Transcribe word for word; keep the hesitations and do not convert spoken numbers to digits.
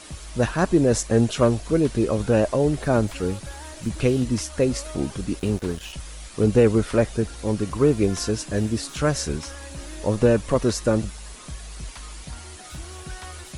The happiness and tranquility of their own country became distasteful to the English when they reflected on the grievances and distresses of their Protestant